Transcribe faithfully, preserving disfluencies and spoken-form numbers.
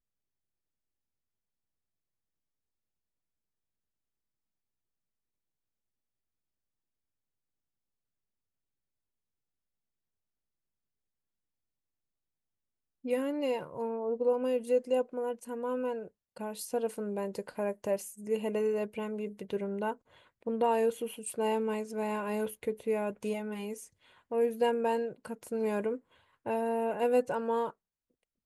Yani o uygulamayı ücretli yapmaları tamamen karşı tarafın bence karaktersizliği. Hele de deprem gibi bir durumda. Bunda iOS'u suçlayamayız veya iOS kötü ya diyemeyiz. O yüzden ben katılmıyorum. Ee, evet ama